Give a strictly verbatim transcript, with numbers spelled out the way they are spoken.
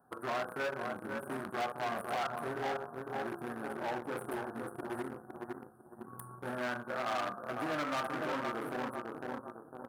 dry fit, and you see you drop on a flat table, everything is all just the way it used to be. And uh, again, I'm not going to go into the forms of the forms.